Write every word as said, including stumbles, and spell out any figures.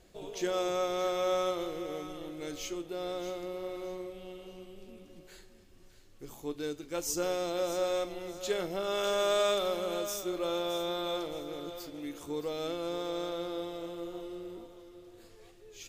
کم نشدم، به خودت قسم که حسرت میخورم.